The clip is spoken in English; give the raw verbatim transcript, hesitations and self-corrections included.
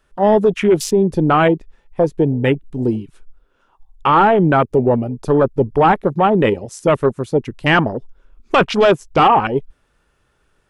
All that you have seen tonight has been make-believe. I'm not the woman to let the black of my nails suffer for such a camel, much less die.